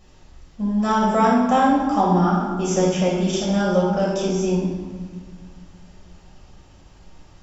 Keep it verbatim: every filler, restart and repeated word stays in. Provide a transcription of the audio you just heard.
Navratan Korma IS A Traditional Local Cuisine